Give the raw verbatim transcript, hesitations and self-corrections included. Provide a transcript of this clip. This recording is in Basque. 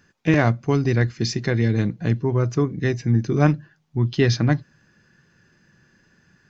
Ea Paul Dirac fisikariaren aipu batzuk gehitzen ditudan wikiesanak.